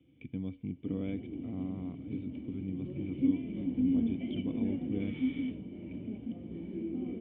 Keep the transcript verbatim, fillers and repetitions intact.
ten vlastní projekt a je zodpovědný vlastně za to, jak ten budget třeba alokuje.